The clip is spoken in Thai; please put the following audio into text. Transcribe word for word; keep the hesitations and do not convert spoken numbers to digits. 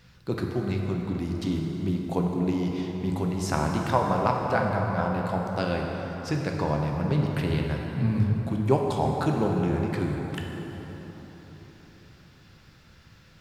ก็คือพวกนี้คนกุลีจีนมีคนกุลีมีคนอีสานที่เข้ามารับจ้างทำงานในคลองเตยซึ่งแต่ก่อนเนี่ยมันไม่มีเครนนะคุณยกของขึ้นลงเรือนี่คือ